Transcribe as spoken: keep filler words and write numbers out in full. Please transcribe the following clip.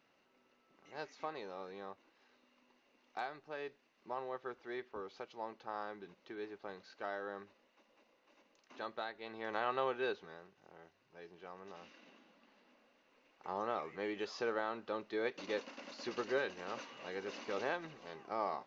That's funny though, you know. I haven't played Modern Warfare three for such a long time, been too busy playing Skyrim. Jump back in here, and I don't know what it is, man. Or, ladies and gentlemen, uh, I don't know. Maybe just sit around, don't do it, you get super good, you know? Like, I just killed him, and, oh,